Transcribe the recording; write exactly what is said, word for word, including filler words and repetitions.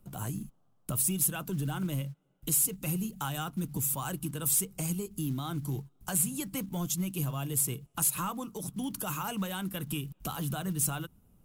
बताई। तफसीर सिरातुल जनान में है, इससे पहली आयात में कुफ्फार की तरफ से अहले ईमान को अज़ियतें पहुंचने के हवाले से अस्हाबुल उख्दूद का हाल बयान करके ताजदार रिसालत